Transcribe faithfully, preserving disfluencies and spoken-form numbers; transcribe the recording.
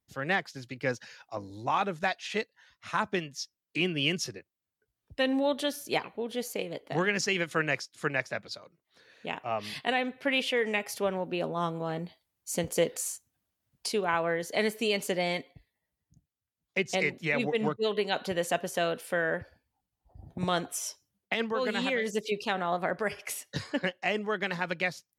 for next is because a lot of that shit happens in the incident. Then we'll just, yeah, we'll just save it then. We're going to save it for next, for next episode. Yeah. Um, and I'm pretty sure next one will be a long one since it's two hours and it's the incident. It's, and it, yeah, we've we're, been we're, building up to this episode for months. And we're well, going to have years if you count all of our breaks. And we're going to have a guest